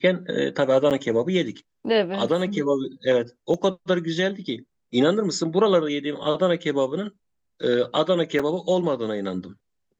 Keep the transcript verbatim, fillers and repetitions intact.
e, tabii Adana kebabı yedik. Evet. Adana kebabı, evet, o kadar güzeldi ki, inanır mısın, buralarda yediğim Adana kebabının e, Adana kebabı olmadığına inandım.